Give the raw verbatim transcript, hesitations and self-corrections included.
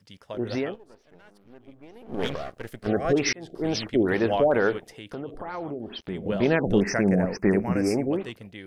declutter the house. Right. But if a garage is clean, people can walk into it, take a look, well, they'll check it out. They want to see what they can do.